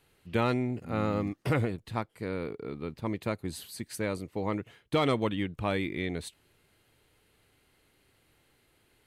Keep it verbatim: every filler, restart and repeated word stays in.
done. Um, tuck, uh, the tummy tuck was six thousand four hundred dollars. Don't know what you'd pay in a